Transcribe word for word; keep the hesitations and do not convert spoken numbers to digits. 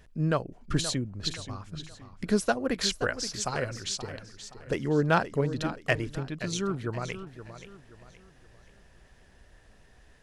No, pursued Mister Moffat, because that would express, as I understand, that you are not going to do anything to deserve your money.